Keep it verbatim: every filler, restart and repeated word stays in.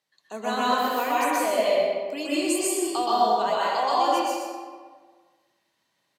Around the farmstead, previously owned by Olive